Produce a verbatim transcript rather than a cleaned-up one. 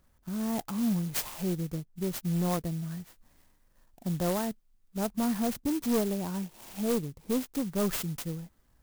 I always hated it, this northern life, and though I loved my husband dearly, I hated his devotion to it.